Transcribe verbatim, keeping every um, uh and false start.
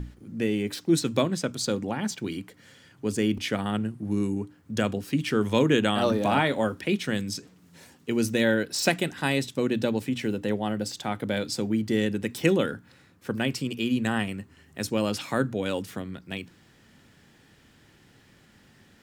The exclusive bonus episode last week was a John Woo double feature voted on yeah. by our patrons. It was their second highest voted double feature that they wanted us to talk about. So we did The Killer from nineteen eighty-nine as well as Hard Boiled from nineteen